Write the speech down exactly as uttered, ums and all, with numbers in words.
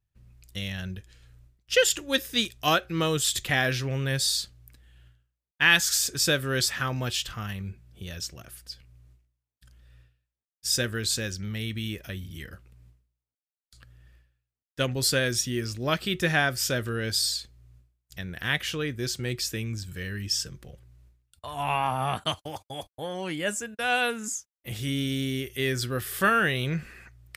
and just with the utmost casualness, asks Severus how much time he has left. Severus says maybe a year. Dumble says he is lucky to have Severus, and actually this makes things very simple. Oh, yes it does. He is referring